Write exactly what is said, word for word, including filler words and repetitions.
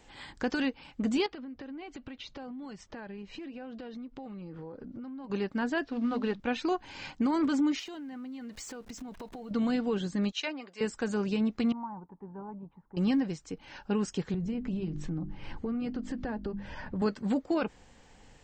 который где-то в интернете прочитал мой старый эфир, я уже даже не помню его, ну, много лет назад, много лет прошло, но он возмущенно мне написал письмо по поводу моего же замечания, где я сказала, я не понимаю вот этой зоологической ненависти русских людей к Ельцину. Он мне эту цитату вот в укор